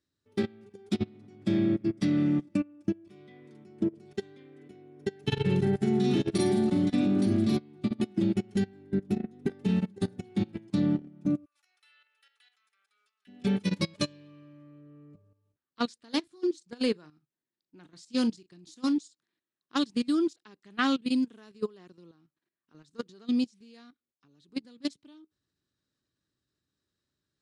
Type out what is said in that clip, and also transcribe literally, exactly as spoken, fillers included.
Els telèfons de l'Eva, narracions i cançons, els dilluns a Canal vint Ràdio Olèrdola, a les dotze del migdia, a les vuit del vespre